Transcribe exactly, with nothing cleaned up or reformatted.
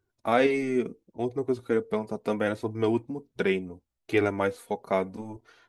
Aí, a última coisa que eu queria perguntar também era sobre o meu último treino, que ele é mais focado.